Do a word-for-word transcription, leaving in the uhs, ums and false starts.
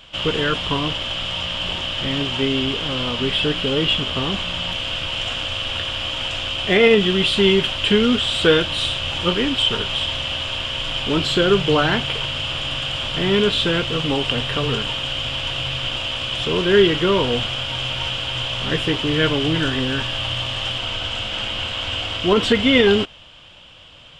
Put air pump and the uh, recirculation pump, and you receive two sets of inserts, one set of black and a set of multicolored. So there you go. I think we have a winner here. Once again,